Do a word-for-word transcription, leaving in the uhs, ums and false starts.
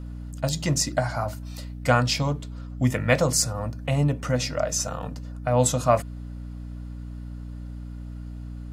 As you can see, I have gunshot with a metal sound and a pressurized sound. I also have